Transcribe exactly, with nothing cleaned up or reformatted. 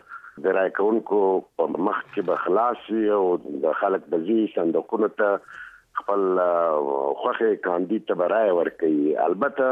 د رای کوونکو په مخ کې به خلاص وي او د خلک به ځي صندوقونو ته خپل خوښې کاندید ته به رای ورکوي. البته